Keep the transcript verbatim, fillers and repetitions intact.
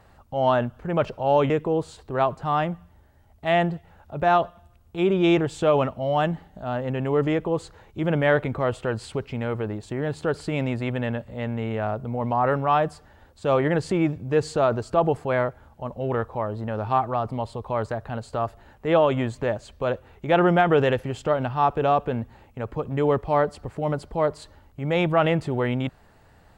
on pretty much all vehicles throughout time, and about eighty-eight or so and on uh, in the newer vehicles. Even American cars started switching over these. So you're going to start seeing these even in, in the, uh, the more modern rides. So you're going to see this, uh, this double flare on older cars, you know, the hot rods, muscle cars, that kind of stuff. They all use this. But you got to remember that if you're starting to hop it up and, you know, put newer parts, performance parts, you may run into where you need